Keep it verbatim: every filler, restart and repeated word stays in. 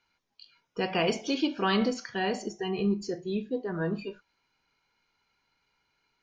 Der Geistliche Freundeskreis ist eine Initiative der Mönche